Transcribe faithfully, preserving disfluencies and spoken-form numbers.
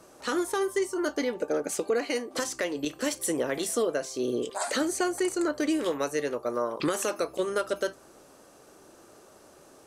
炭酸水素ナトリウムとかなんかそこら辺確かに理科室にありそうだし、炭酸水素ナトリウムを混ぜるのかな？まさかこんな形、